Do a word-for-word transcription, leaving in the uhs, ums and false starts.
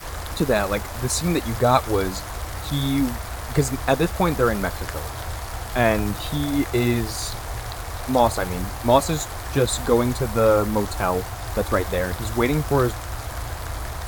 to that, like, the scene that you got was he, because at this point they're in Mexico, and he is, Moss, I mean, Moss is just going to the motel that's right there. He's waiting for his,